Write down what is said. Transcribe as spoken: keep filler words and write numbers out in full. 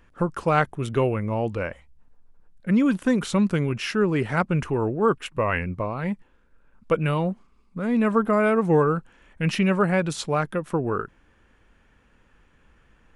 Her clack was going all day, and you would think something would surely happen to her works by and by. But no, they never got out of order, and she never had to slack up for work.